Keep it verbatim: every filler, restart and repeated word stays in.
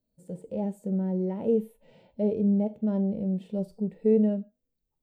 Das erste Mal live in Mettmann im Schloss Gut Höhne.